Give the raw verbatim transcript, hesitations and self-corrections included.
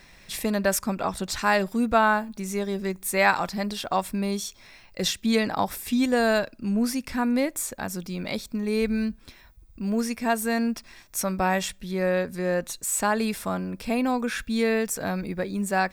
Ich finde, das kommt auch total rüber. Die Serie wirkt sehr authentisch auf mich. Es spielen auch viele Musiker mit, also die im echten Leben Musiker sind. Zum Beispiel wird Sully von Kano gespielt. Ähm, über ihn sagt